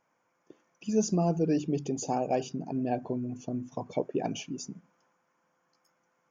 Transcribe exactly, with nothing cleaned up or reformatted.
Dieses Mal würde ich mich den zahlreichen Anmerkungen von Frau Kauppi anschließen.